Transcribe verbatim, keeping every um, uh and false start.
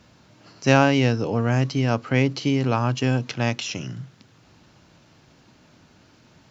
There is already a pretty large collection.